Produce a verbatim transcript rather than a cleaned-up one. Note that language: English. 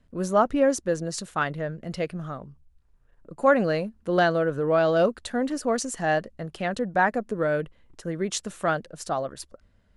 It was Lapierre's business to find him and take him home. Accordingly, the landlord of the Royal Oak turned his horse's head and cantered back up the road till he reached the front of Stolliver's place.